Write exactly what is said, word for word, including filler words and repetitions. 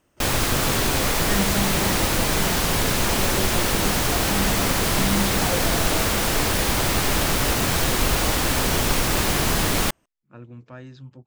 Algún país un poco